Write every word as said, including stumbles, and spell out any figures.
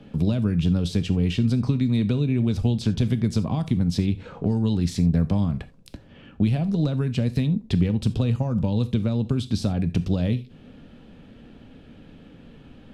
of leverage in those situations, including the ability to withhold certificates of occupancy or releasing their bond. We have the leverage, I think, to be able to play hardball if developers decided to play